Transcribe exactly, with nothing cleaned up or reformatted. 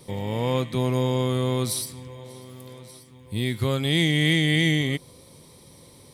Dolos ikoni